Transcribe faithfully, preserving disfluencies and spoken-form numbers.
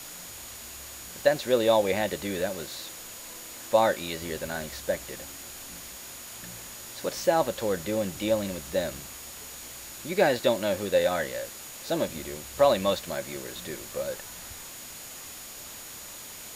But that's really all we had to do. That was far easier than I expected. So what's Salvatore doing dealing with them? You guys don't know who they are yet. Some of you do. Probably most of my viewers do, but